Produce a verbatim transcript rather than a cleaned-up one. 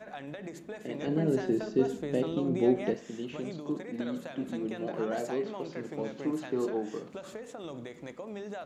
Under display fingerprint sensor plus face unlock दिया गया है। वहीं दूसरी तरफ सैमसंग के अंदर हमें side mounted fingerprint sensor plus face unlock देखने को मिल जाता है।